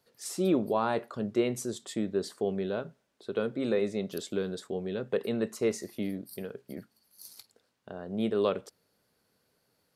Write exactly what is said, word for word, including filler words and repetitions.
see why it condenses to this formula. So don't be lazy and just learn this formula. But in the test, if you you know if you uh, need a lot of